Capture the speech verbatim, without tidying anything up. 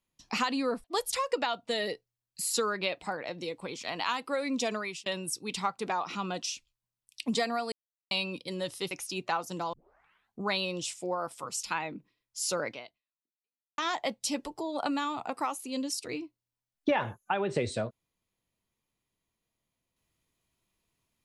how do you, ref- let's talk about the surrogate part of the equation. At Growing Generations, we talked about how much generally in the sixty thousand dollars range for a first-time surrogate. At a typical amount across the industry? Yeah, I would say so.